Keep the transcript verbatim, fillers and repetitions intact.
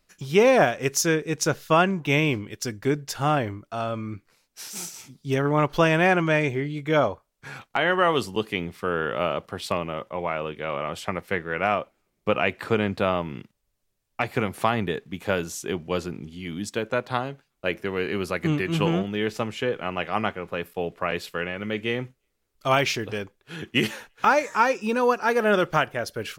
Yeah, it's a it's a fun game. It's a good time. Um, you ever want to play an anime? Here you go. I remember I was looking for uh, Persona a while ago, and I was trying to figure it out, but I couldn't. Um, I couldn't find it because it wasn't used at that time. Like there was, it was like a mm-hmm. digital only or some shit. And I'm like, I'm not going to play full price for an anime game. Oh, I sure did. Yeah, I, I, you know what? I got another podcast pitch